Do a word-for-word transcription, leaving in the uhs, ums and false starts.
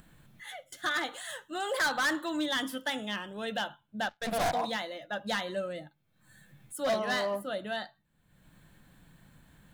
ใช่มึงแถวบ้านกูมีร้านชุดแต่งงานเว้ยแบบแบบเป็นประตูใหญ่เลยแบบใหญ่เลยอ่ะสวยด้วยสวยด้วย